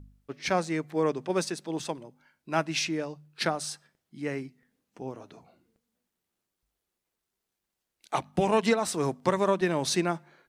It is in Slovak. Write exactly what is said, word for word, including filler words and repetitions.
čas jej pôrodu. Povedzte spolu so mnou. Nadišiel čas jej pôrodu. A porodila svojho prvorodeného syna